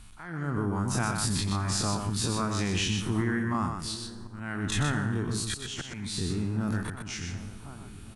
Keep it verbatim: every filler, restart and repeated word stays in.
I remember once absenting myself from civilization for weary months. When I returned, it was to a strange city in another country.